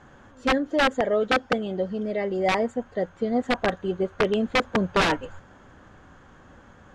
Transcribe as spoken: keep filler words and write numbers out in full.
La acción se desarrolla obteniendo generalidades abstracciones a partir de experiencias puntuales.